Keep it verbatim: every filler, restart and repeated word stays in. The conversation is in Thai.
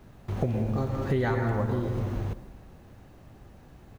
ผมก็พยายามอยู่ที่